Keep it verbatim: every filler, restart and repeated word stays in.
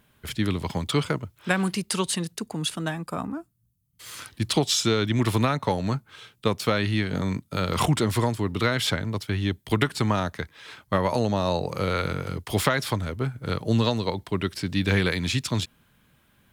Die willen we gewoon terug hebben. Waar moet die trots in de toekomst vandaan komen? Die trots uh, die moet er vandaan komen dat wij hier een uh, goed en verantwoord bedrijf zijn. Dat we hier producten maken waar we allemaal uh, profijt van hebben. Uh, onder andere ook producten die de hele energietransitie